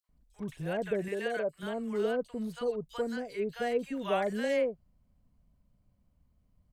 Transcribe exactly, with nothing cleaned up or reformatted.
कुठल्या दडलेल्या रत्नांमुळे तुमचं उत्पन्न एकाएकी वाढलंय?